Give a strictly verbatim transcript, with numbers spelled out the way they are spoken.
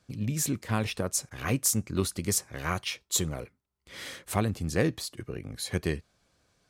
Liesl Karlstadts reizend lustiges Ratschzüngerl. Valentin selbst übrigens hätte